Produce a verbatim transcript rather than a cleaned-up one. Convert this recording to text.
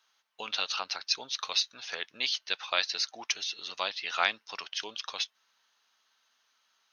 Unter Transaktionskosten fällt nicht der Preis des Gutes, soweit die reinen Produktionskosten